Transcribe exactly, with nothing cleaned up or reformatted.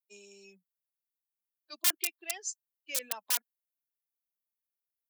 Eh, ¿Tú por qué crees que la parte